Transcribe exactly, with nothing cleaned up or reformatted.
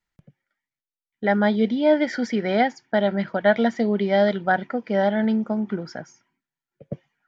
La mayoría de sus ideas para mejorar la seguridad del barco quedaron inconclusas.